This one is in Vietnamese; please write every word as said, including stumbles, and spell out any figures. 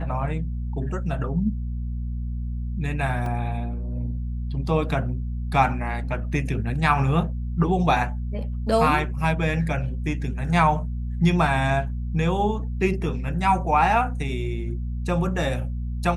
nói cũng rất là đúng, nên là chúng tôi cần cần à, cần tin tưởng lẫn nhau nữa, đúng không bạn? Đúng. Hai hai bên cần tin tưởng lẫn nhau, nhưng mà nếu tin tưởng lẫn nhau quá á, thì trong vấn đề trong